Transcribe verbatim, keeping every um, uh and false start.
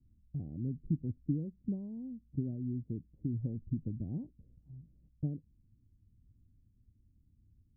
uh, make people feel small? Do I use it to hold people back? And